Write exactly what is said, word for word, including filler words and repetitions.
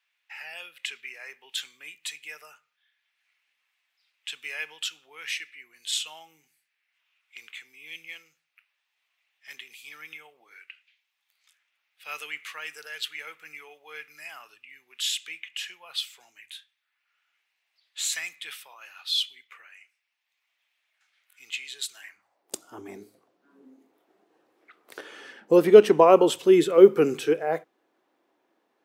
have to be able to meet together, to be able to worship you in song, in communion, and in hearing your word. Father, we pray that as we open your word now, that you would speak to us from it. Sanctify us, we pray. In Jesus' name. Amen. Well, if you've got your Bibles, please open to Acts